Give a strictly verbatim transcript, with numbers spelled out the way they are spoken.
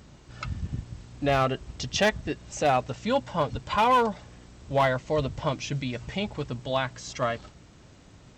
Now to, to check this out, the fuel pump, the power wire for the pump should be a pink with a black stripe